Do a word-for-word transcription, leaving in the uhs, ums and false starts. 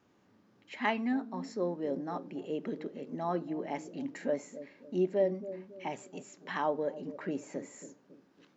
China also will not be able to ignore U S interests even as its power increases